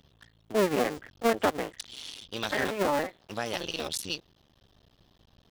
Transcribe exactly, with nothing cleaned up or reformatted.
Muy bien, cuéntame. Imagina, vaya lío, sí.